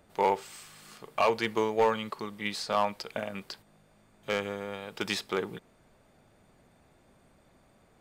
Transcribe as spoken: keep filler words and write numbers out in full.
both audible warning will be sound and uh, the display will